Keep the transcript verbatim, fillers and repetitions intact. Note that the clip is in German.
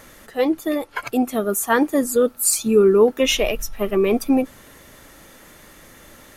Könnte interessante soziologische Experimente mit